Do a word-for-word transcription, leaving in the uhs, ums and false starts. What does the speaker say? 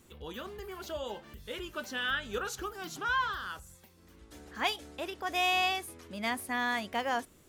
を呼んでみましょう。えりこちゃん、よろしくお願いします。はい、えりこです。皆さんいかが